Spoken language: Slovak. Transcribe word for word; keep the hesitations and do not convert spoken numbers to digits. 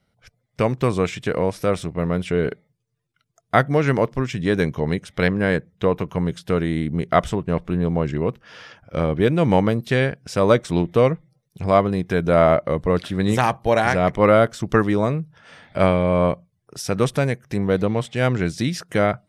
v tomto zošite All Star Superman, čo je, ak môžem odporučiť jeden komiks, pre mňa je toto komiks, ktorý mi absolútne ovplyvnil môj život. V jednom momente sa Lex Luthor, hlavný teda protivník, záporák, záporák supervillain, uh, sa dostane k tým vedomostiam, že získa